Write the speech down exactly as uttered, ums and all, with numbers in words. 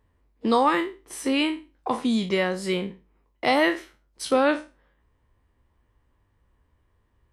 neun, zehn, auf Wiedersehen. elf, zwölf,